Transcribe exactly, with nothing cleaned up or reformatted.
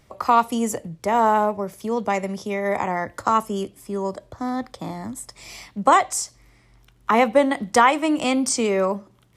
Coffees, duh, we're fueled by them here at our Coffee Fueled podcast. But I have been diving into